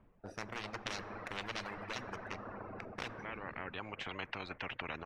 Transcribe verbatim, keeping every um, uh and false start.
Claro, habría muchos métodos de tortura, ¿no?